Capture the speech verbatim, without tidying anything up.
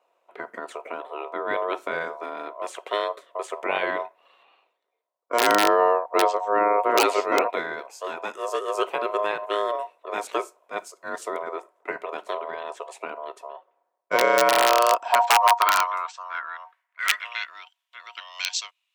Pumpkins are kind of the one with uh, the Mister Pink, Mister Brown. Oh, Reservoir Dogs. Reservoir Dogs. Yeah, that is, is it kind of in that vein? And that's because that's sort of the people that came to realize what describing it to me. Uh, half the month that I've noticed in that room. They're like a massive